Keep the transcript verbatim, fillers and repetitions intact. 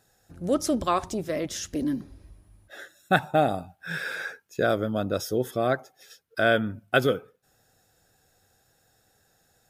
Wozu braucht die Welt Spinnen? Tja, wenn man das so fragt. Ähm, also